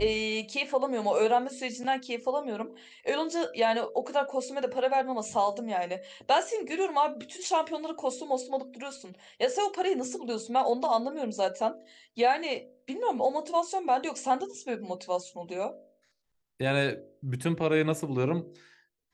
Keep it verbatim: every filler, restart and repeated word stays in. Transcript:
eee, keyif alamıyorum. O öğrenme sürecinden keyif alamıyorum. Öyle olunca yani o kadar kostüme de para vermem ama saldım yani. Ben seni görüyorum abi, bütün şampiyonlara kostüm mostüm alıp duruyorsun. Ya sen o parayı nasıl buluyorsun? Ben onu da anlamıyorum zaten. Yani bilmiyorum, o motivasyon bende yok. Sende nasıl böyle bir motivasyon oluyor? Yani bütün parayı nasıl buluyorum?